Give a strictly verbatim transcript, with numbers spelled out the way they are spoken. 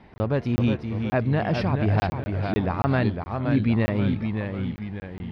أبناء شعبها للعمل لبناء